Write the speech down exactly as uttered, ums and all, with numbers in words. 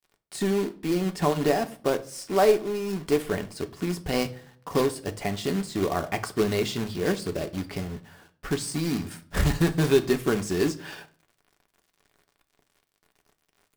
to being tone deaf, but slightly different. So please pay close attention to our explanation here so that you can perceive the differences.